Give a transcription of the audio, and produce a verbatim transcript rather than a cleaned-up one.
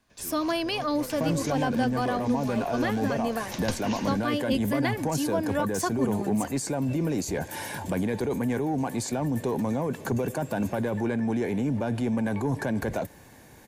समयमै औषधि उपलब्ध गराउनु भएकोमा धन्यवाद. तपाईँ एकजना जीवन रक्षक umat Islam di Malaysia. Baginda turut menyeru umat Islam untuk mengaud keberkatan pada bulan mulia ini bagi meneguhkan ketak